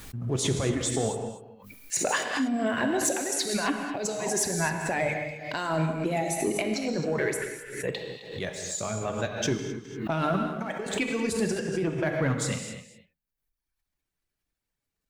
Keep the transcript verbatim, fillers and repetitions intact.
What's your favourite sport? So, uh, I'm, a, I'm a swimmer. I was always a swimmer. So, um, yes, anything in the water is good. Yes, I love that too. Um, all right, let's give the listeners a bit of background sense.